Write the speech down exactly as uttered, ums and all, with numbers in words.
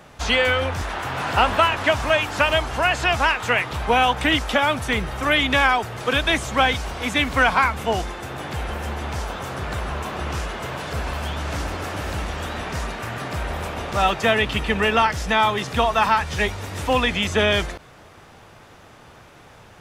And that completes an impressive hat-trick. Well, keep counting. Three now, but at this rate, he's in for a hatful. Well, Derek, he can relax now. He's got the hat-trick, fully deserved.